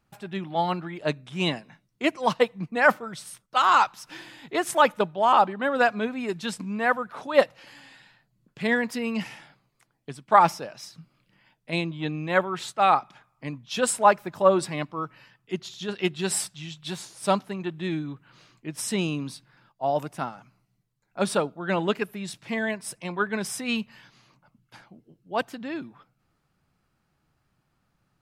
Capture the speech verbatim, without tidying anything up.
to do laundry again. It like never stops. It's like The Blob. You remember that movie? It just never quit. Parenting is a process, and you never stop. And just like the clothes hamper, it's just it just just something to do, it seems, all the time. Oh, so we're going to look at these parents, and we're going to see what to do.